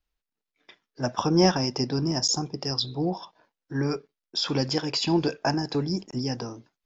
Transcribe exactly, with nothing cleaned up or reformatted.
La première a été donnée à Saint-Pétersbourg le sous la direction de Anatoli Liadov.